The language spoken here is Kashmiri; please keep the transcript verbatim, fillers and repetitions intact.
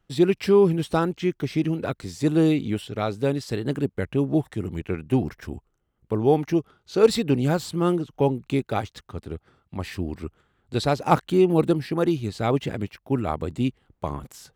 ضِلعہٕ چھُ ہِنٛدُستان چہِ کٔشیٖرِ ہُنٛد اکھ ضِلعہٕ یُس رازدٲنہِ سِریٖنَگرٕ پیٚٹھٕ وُہ کِلومیٖٹر دوٗر چھُ پُلوۄم چھُ سٲرِسٕے دُنیاہَس منٛز کۄنٛگہٕ کہِ کاشتہٕ خٲطرٕ مشہوٗر زٕساس اکھ کہِ مردم شُمٲری حِسابہٕ چھےٚ اَمِچ کُل آبٲدی پانژھ۔